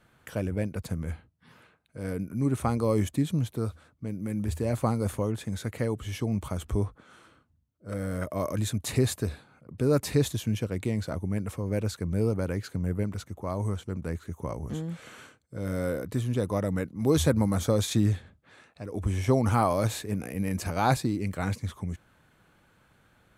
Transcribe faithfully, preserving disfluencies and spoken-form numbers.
relevant at tage med. Uh, nu er det forankret i Justitsministeriet, men, men hvis det er forankret i Folketinget, så kan oppositionen presse på uh, og, og ligesom teste, bedre teste, synes jeg, regeringens argumenter for, hvad der skal med og hvad der ikke skal med, hvem der skal kunne afhøres, hvem der ikke skal kunne afhøres. Mm. Uh, det synes jeg er godt argument. Modsat må man så også sige, at oppositionen har også en, en interesse i en granskningskommission.